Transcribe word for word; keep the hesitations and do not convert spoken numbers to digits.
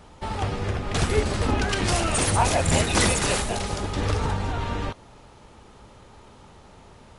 I have entered the system.